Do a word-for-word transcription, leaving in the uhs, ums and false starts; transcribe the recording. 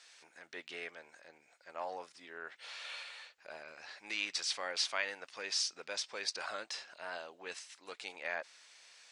and big game and, and, and all of your uh, needs as far as finding the place, the best place to hunt, uh, with looking at